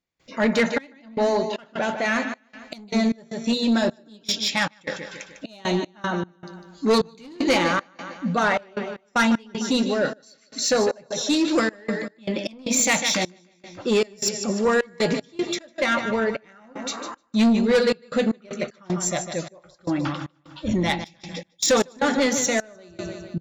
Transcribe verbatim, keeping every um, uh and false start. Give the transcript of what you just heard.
are different, and we'll talk about that, and then the theme of each chapter. And um, we'll do that by finding keywords. So a keyword in any section is a word that if you took that word out, you really couldn't get the concept of what was going on in that chapter. So it's not necessarily